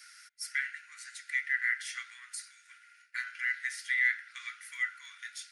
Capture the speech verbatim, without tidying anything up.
Spalding was educated at Sherborne School and read history at Hertford College.